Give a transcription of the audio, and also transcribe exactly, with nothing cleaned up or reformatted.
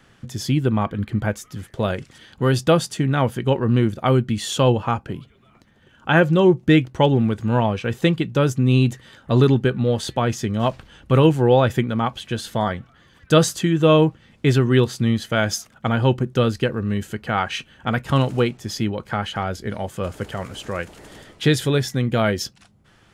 to see the map in competitive play. Whereas Dust two now, if it got removed, I would be so happy. I have no big problem with Mirage. I think it does need a little bit more spicing up, but overall I think the map's just fine. Dust two though is a real snooze fest, and I hope it does get removed for Cache, and I cannot wait to see what Cache has in offer for Counter-Strike. Cheers for listening, guys.